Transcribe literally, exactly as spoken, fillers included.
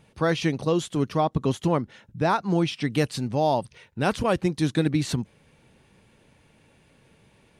pressure and close to a tropical storm, that moisture gets involved. And that's why I think there's going to be some